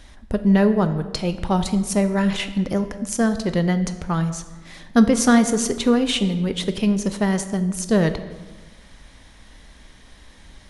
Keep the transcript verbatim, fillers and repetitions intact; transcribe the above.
But no one would take part in so rash and ill-concerted an enterprise, and besides the situation in which the king's affairs then stood,